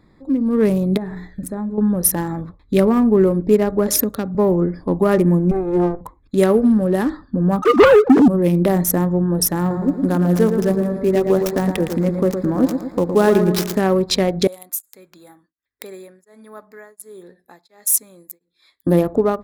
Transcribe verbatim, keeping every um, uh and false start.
kumi mu lwenda nsanvu mu musanvu yawangula omupiira gwa Soccer Bowl ogwali mu New York. Yawummula mu mwaka mu lwenda nsanvu mu musanvu ng'amaze okuzannya omupiira gwa Santos ne Cosmos ogwali mu kisaawe kya Giant Stadium. Pele ye muzannyi wa Brazil akyasinze nga yakuba